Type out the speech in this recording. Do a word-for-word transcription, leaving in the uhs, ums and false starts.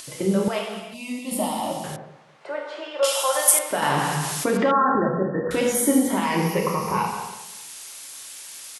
in the way you deserve to achieve a positive birth, regardless of the twists and turns that crop up.